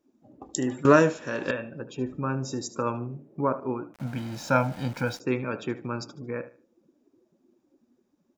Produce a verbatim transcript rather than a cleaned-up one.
If life had an achievement system, what would be some interesting achievements to get?